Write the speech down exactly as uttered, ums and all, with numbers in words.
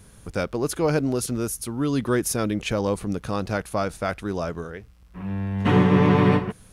with that. But let's go ahead and listen to this. It's a really great sounding cello from the Contact five factory library.